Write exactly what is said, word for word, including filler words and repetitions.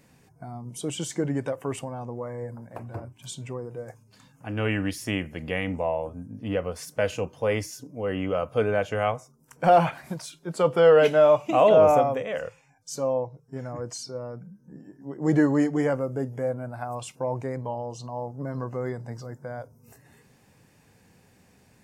Um, so it's just good to get that first one out of the way and, and uh, just enjoy the day. I know you received the game ball. Do you have a special place where you uh, put it at your house? Uh, it's it's up there right now. Oh, um, it's up there. So, you know, it's uh, we, we do. We, we have a big bin in the house for all game balls and all memorabilia and things like that.